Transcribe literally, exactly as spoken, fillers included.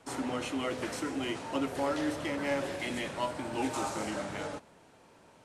through martial art that certainly other foreigners can't have and that often locals don't even have.